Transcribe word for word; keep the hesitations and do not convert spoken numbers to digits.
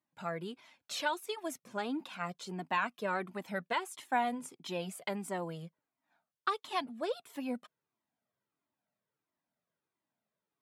party, Chelsea was playing catch in the backyard with her best friends, Jace and Zoe. I can't wait for your...